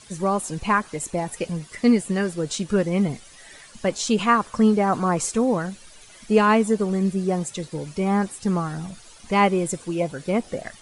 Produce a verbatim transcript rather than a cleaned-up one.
because Ralston packed this basket, and goodness knows what she put in it. But she half cleaned out my store. The eyes of the Lindsay youngsters will dance tomorrow. That is, if we ever get there.